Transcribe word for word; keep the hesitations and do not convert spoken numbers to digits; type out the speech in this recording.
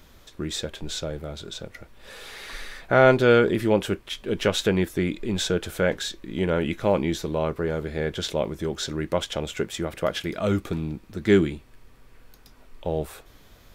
reset and save as, et cetera. And uh, if you want to adjust any of the insert effects, you know, you can't use the library over here. Just like with the auxiliary bus channel strips, you have to actually open the G U I of